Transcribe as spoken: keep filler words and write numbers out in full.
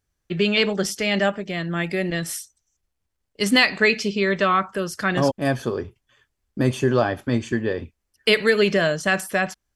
Being able to stand up again, my goodness. Isn't that great to hear, Doc? Those kind of... Oh, absolutely. Makes your life, makes your day. It really does. That's, that's